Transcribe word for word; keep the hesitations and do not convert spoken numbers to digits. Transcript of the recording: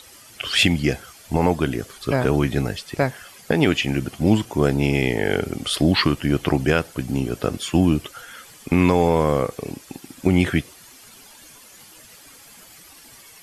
в семье много лет, в цирковой так. династии. Так. Они очень любят музыку, они слушают ее, трубят под нее, танцуют. Но у них ведь